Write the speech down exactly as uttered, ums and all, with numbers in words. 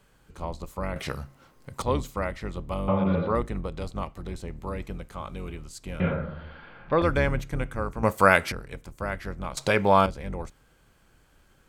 It caused a fracture. A closed fracture is a bone that is broken but does not produce a break in the continuity of the skin. Further damage can occur from a fracture if the fracture is not stabilized and or